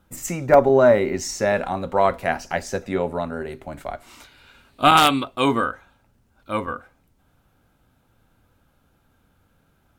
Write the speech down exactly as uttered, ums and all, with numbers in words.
N C double A is said on the broadcast. I set the over-under at eight point five. Um, over. Over.